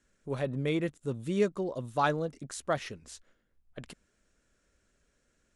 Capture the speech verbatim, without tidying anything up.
who had made it the vehicle of violent expressions. I'd